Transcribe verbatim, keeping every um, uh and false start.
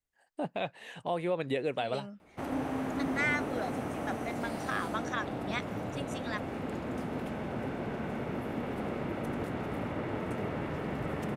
อ้อคิดว่ามันเยอะเกินไปปะล่ะจริงมันน่าเบื่อจริงๆแบบเป็นบางข่าวบางข่าวอย่างเงี้ยจริงๆแล้ว